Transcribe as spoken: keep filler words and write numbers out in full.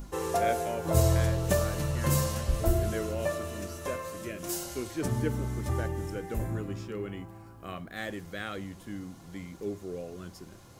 that also had body camera, and there were also some steps again. So it's just different perspectives that don't really show any um, added value to the overall incident.